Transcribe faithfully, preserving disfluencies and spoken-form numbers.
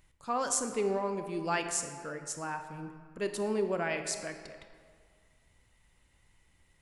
Call it something wrong if you like, said Griggs, laughing, but it's only what I expected.